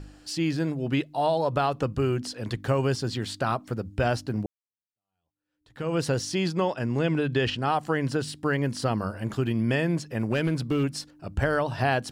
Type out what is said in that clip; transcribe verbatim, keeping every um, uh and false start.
season will be all about the boots, and Tecovas is your stop for the best in Tecovas has seasonal and limited edition offerings this spring and summer, including men's and women's boots, apparel, hats,